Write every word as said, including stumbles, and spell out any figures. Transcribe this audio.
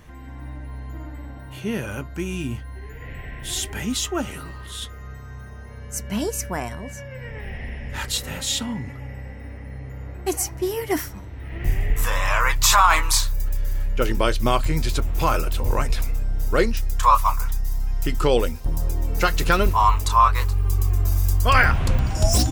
Here be space whales. Space whales? That's their song. It's beautiful. There it chimes. Judging by its marking, just a pilot, all right. Range? twelve hundred. Keep calling. Tractor cannon? On target. Fire!